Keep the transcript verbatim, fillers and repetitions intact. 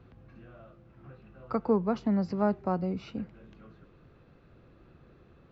какую башню называют падающей